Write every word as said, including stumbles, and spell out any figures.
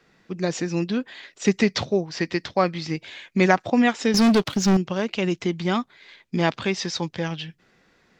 ou de la saison deux, c'était trop, c'était trop abusé. Mais la première saison de Prison Break, elle était bien, mais après, ils se sont perdus.